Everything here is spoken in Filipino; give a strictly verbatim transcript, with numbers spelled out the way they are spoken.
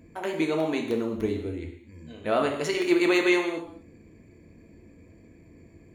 ang kaibigan mo may ganung bravery. Mm. Di ba? Kasi iba-iba yung